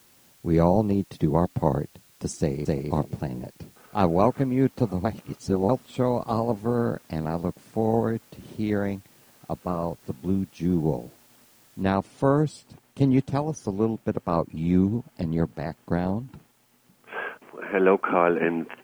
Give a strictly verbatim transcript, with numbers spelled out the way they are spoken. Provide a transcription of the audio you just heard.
We all need to do our part to save, save our planet. I welcome you to the Wealth Show, Oliver, and I look forward to hearing about the Blue Jewel. Now, first, can you tell us a little bit about you and your background? Hello, Carl, and